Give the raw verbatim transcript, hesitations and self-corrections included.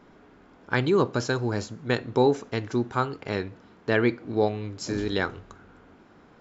I knew A Person Who has Met Both Andrew Phang and Derek Wong Zi Liang